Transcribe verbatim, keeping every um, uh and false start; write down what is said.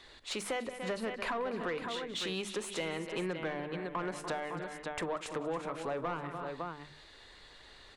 She said that at Cowan Bridge she used to stand in the burn on a stone to watch the water flow by.